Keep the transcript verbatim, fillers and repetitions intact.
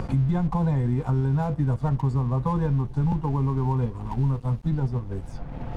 I bianconeri, allenati da Franco Salvatori, hanno ottenuto quello che volevano, una tranquilla salvezza.